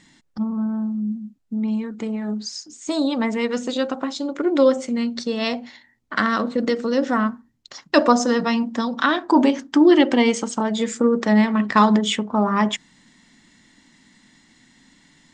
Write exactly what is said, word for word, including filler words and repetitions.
Hum, meu Deus. Sim, mas aí você já tá partindo pro doce, né? Que é a, o que eu devo levar. Eu posso levar, então, a cobertura para essa salada de fruta, né? Uma calda de chocolate.